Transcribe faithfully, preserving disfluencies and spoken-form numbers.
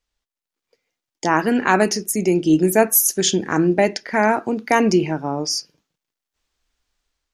Darin arbeitet sie den Gegensatz zwischen Ambedkar und Gandhi heraus.